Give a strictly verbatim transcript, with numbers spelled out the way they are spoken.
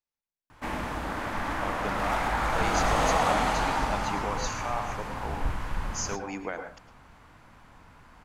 Open up, place was empty, and he was far from home, so he wept.